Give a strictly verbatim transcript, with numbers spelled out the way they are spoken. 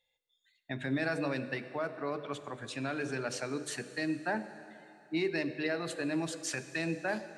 enfermeras noventa y cuatro, otros profesionales de la salud setenta, y de empleados tenemos setenta.